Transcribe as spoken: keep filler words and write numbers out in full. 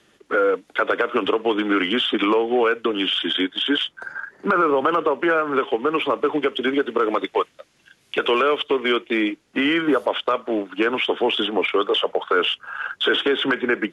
ε, κατά κάποιον τρόπο δημιουργήσει λόγο έντονης συζήτησης με δεδομένα τα οποία ενδεχομένως να απέχουν και από την ίδια την πραγματικότητα. Και το λέω αυτό διότι ήδη από αυτά που βγαίνουν στο φως της δημοσιότητας από χθες σε σχέση με την επικοινωνία